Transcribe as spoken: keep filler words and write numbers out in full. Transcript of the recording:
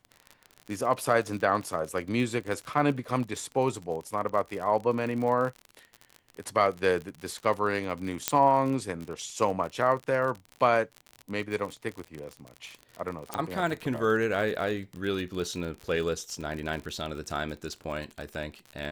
these upsides and downsides. Like music has kind of become disposable. It's not about the album anymore. It's about the, the discovering of new songs, and there's so much out there, but maybe they don't stick with you as much. I don't know. I'm kind of converted. I, I really listen to playlists ninety-nine percent of the time at this point, I think. And